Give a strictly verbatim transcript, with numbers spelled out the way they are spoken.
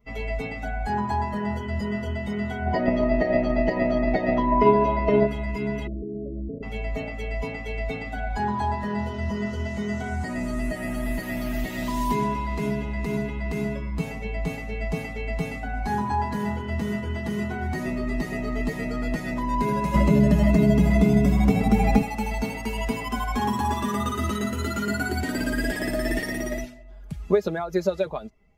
为什么要介绍这款